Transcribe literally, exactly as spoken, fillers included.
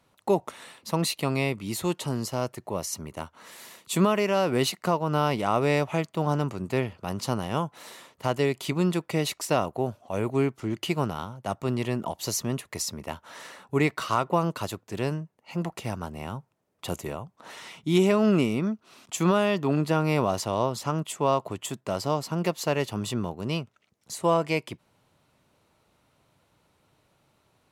꼭 성시경의 미소천사 듣고 왔습니다. 주말이라 외식하거나 야외 활동하는 분들 많잖아요. 다들 기분 좋게 식사하고 얼굴 붉히거나 나쁜 일은 없었으면 좋겠습니다. 우리 가광 가족들은 행복해야만 해요. 저도요. 이혜웅님, 주말 농장에 와서 상추와 고추 따서 삼겹살에 점심 먹으니 수학의 기